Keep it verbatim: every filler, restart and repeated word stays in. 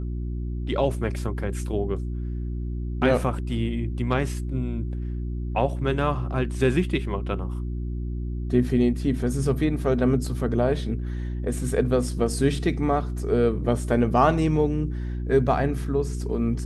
die Aufmerksamkeitsdroge. Ja. Einfach die, die meisten, auch Männer, halt sehr süchtig macht danach. Definitiv. Es ist auf jeden Fall damit zu vergleichen. Es ist etwas, was süchtig macht, äh, was deine Wahrnehmung äh, beeinflusst und